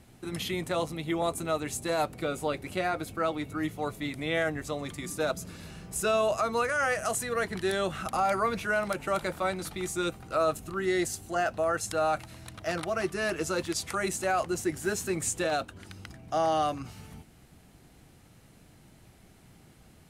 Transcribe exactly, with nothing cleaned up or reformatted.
The machine tells me he wants another step because like the cab is probably three, four feet in the air and there's only two steps. So I'm like, all right, I'll see what I can do. I rummage around in my truck, I find this piece of, of three eighths flat bar stock, and what I did is I just traced out this existing step. Um,